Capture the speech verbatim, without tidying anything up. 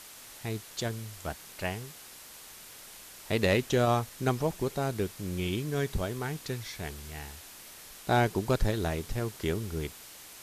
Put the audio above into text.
hai chân và trán. Hãy để cho năm vóc của ta được nghỉ ngơi thoải mái trên sàn nhà. Ta cũng có thể lạy theo kiểu người